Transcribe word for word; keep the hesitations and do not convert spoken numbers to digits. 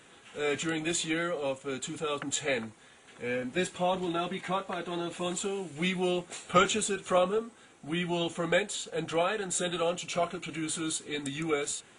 uh, during this year of uh, two thousand ten. And this pod will now be cut by Don Alfonso. We will purchase it from him. We will ferment and dry it and send it on to chocolate producers in the U S